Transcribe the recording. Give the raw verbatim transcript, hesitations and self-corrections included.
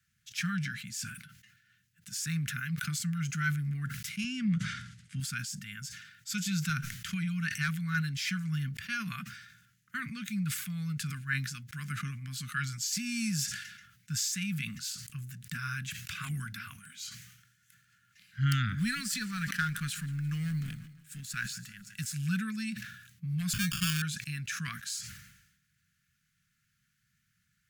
Charger, he said. At the same time, customers driving more tame full-size sedans, such as the Toyota Avalon and Chevrolet Impala, aren't looking to fall into the ranks of the Brotherhood of Muscle Cars and seize the savings of the Dodge power dollars. Hmm. We don't see a lot of conquest from normal full-size sedans. It's literally muscle cars and trucks.